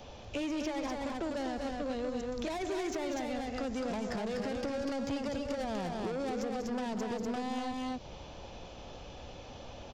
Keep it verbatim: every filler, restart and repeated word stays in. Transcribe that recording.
એ જ વિચાર ખોટું ગયા ખોટું ગયું ક્યાંય સુધી ચાલી લાગે આખો દિવસ ખરેખર તો નથી કરતા એવું આ જગતમાં જગતમાં